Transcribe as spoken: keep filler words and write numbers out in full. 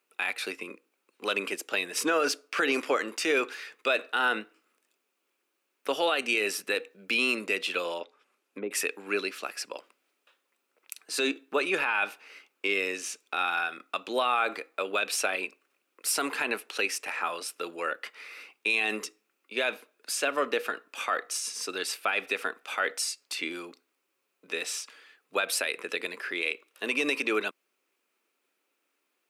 I actually think letting kids play in the snow is pretty important too. But um, the whole idea is that being digital makes it really flexible. So what you have is um, a blog, a website, some kind of place to house the work. And you have several different parts. So there's five different parts to this website that they're going to create. And again, they can do it